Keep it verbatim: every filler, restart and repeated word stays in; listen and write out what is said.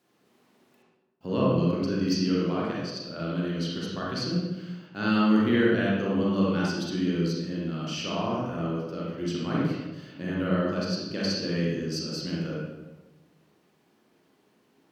Hello, welcome to the D C Yoga Podcast. Uh, my name is Chris Parkinson. Um, we're here at the One Love Massive Studios in uh, Shaw uh, with uh, producer Mike, and our guest today is uh, Samantha.